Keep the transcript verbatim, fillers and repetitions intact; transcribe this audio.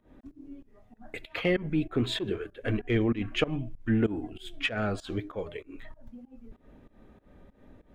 It can be considered an early jump blues jazz recording.